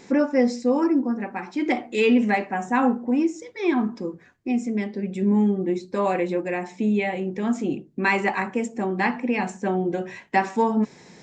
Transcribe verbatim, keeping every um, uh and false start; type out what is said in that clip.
Professor, em contrapartida, ele vai passar o conhecimento, conhecimento de mundo, história, geografia, então assim, mas a questão da criação, do, da forma